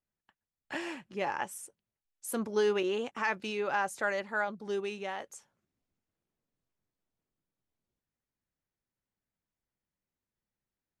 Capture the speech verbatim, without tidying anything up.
Yes. Some Bluey. Have you uh, started her on Bluey yet?